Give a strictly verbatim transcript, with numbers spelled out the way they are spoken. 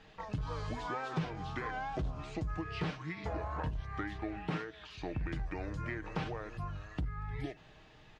We all on deck, so put your heat up. I stay on deck so me don't get wet. Look.